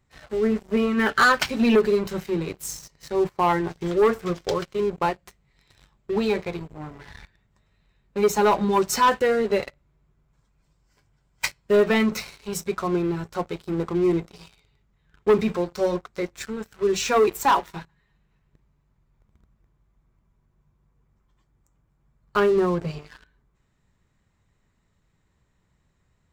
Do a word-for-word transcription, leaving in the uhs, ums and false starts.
We've been actively looking into affiliates. So far, nothing worth reporting, but we are getting warmer. There is a lot more chatter. The, the event is becoming a topic in the community. When people talk, the truth will show itself. I know, Dana.